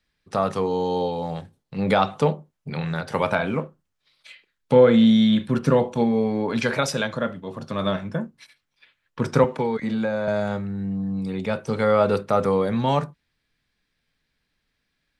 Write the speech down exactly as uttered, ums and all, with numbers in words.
Ho adottato un gatto, un trovatello. Poi purtroppo il Jack Russell è ancora vivo, fortunatamente. Purtroppo il, ehm, il gatto che aveva adottato è morto.